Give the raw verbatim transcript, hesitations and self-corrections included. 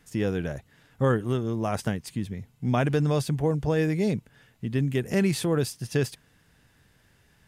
the other day, or last night, excuse me. Might have been the most important play of the game. He didn't get any sort of statistic.